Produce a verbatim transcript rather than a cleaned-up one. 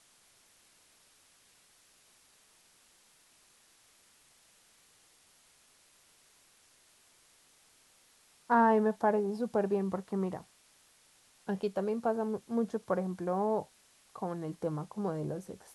Ay, me parece súper bien porque mira, aquí también pasa mu- mucho, por ejemplo, con el tema como de los ex